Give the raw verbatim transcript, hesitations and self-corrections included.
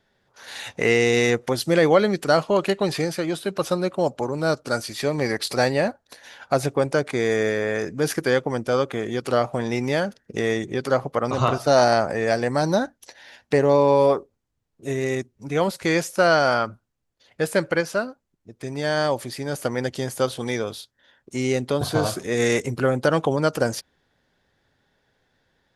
Eh, pues mira, igual en mi trabajo, qué coincidencia, yo estoy pasando ahí como por una transición medio extraña. Haz de cuenta que, ves que te había comentado que yo trabajo en línea, eh, yo trabajo para una Ajá, empresa eh, alemana, pero eh, digamos que esta, esta empresa tenía oficinas también aquí en Estados Unidos y entonces ajá, eh, implementaron como una transición